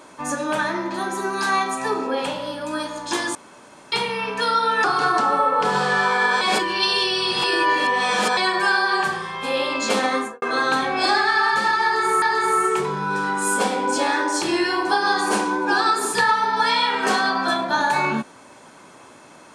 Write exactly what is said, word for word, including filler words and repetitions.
Someone comes and lights the way with just